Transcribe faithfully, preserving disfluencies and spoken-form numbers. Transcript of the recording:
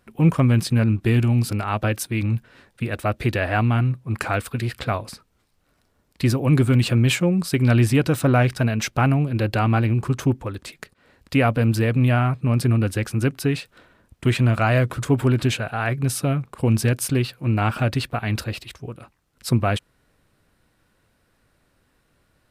unkonventionellen Bildungs- und Arbeitswegen wie etwa Peter Hermann und Karl Friedrich Klaus. Diese ungewöhnliche Mischung signalisierte vielleicht eine Entspannung in der damaligen Kulturpolitik, die aber im selben Jahr neunzehnhundertsechsundsiebzig durch eine Reihe kulturpolitischer Ereignisse grundsätzlich und nachhaltig beeinträchtigt wurde. Zum Beispiel